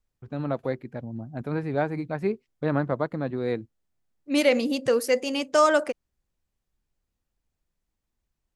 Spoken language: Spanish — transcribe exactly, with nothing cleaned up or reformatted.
Usted no me la puede quitar, mamá. Entonces, si vas a seguir así, voy a llamar a mi papá que me ayude él. Mire, mijito, usted tiene todo lo que